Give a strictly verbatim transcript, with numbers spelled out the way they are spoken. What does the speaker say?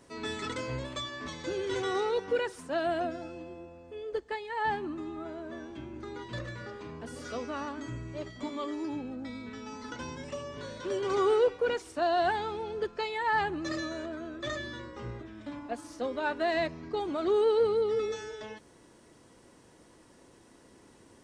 No coração de quem ama, a saudade é como a luz. No coração de quem ama, a saudade é como a luz.